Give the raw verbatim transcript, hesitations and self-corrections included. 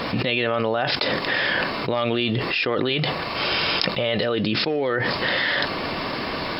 negative on the left, long lead, short lead, and L E D four